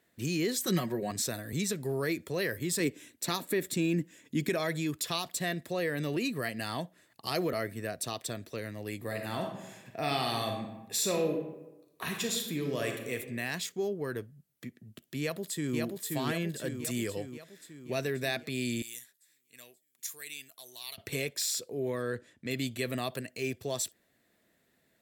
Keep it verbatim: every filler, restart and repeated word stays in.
He is the number one center. He's a great player. He's a top fifteen, you could argue top ten player in the league right now. I would argue that top ten player in the league right now. Um, so I just feel like if Nashville were to be, be able to, be able to find to, a deal, to, whether that be, you know, trading a lot of picks or maybe giving up an A plus